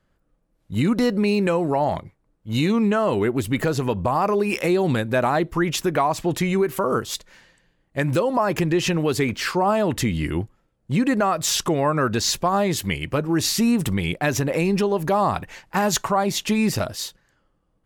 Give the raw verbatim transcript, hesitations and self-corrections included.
You did me no wrong. You know it was because of a bodily ailment that I preached the gospel to you at first. And though my condition was a trial to you, you did not scorn or despise me, but received me as an angel of God, as Christ Jesus.